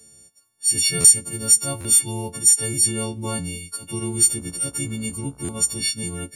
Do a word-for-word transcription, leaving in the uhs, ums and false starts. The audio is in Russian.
Сейчас я предоставлю слово представителю Албании, который выступит от имени группы «Восточный веб».